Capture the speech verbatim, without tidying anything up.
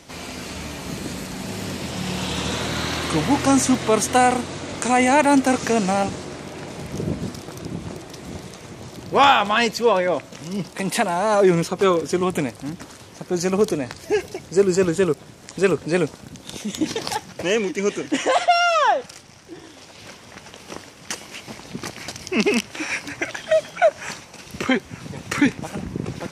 Ku bukan superstar, kaya dan terkenal. 와, 많이 추워요. 응, 괜찮아. 형 사표 젤로 호트네. 응? 사표 젤로 호트네. 젤로 젤로 젤로 젤로 젤로. 네, 무티 호트. 풀 풀.